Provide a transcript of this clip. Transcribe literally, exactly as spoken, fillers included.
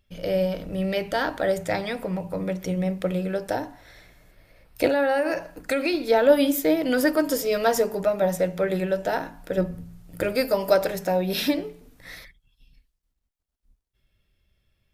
eh, mi meta para este año como convertirme en políglota. Que la verdad creo que ya lo hice. No sé cuántos idiomas se ocupan para ser políglota, pero creo que con cuatro está bien.